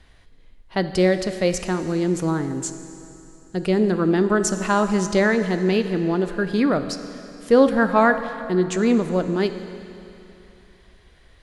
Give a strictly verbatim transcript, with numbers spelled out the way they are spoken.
had dared to face Count William's lions. Again, the remembrance of how his daring had made him one of her heroes filled her heart, and a dream of what might